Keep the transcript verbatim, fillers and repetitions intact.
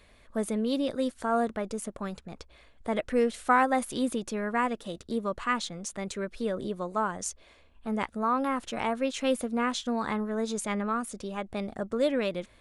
was immediately followed by disappointment that it proved far less easy to eradicate evil passions than to repeal evil laws, and that long after every trace of national and religious animosity had been obliterated,